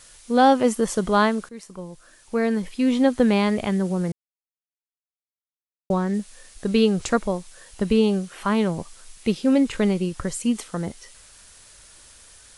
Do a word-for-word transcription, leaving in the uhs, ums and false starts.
Love is the sublime crucible, wherein the fusion of the man and the woman. One, the being triple, the being final, the human trinity proceeds from it.